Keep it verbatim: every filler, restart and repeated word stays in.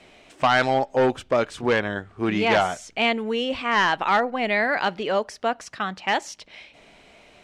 final Oaks Bucks winner. Who do you yes, got? Yes, and we have our winner of the Oaks Bucks contest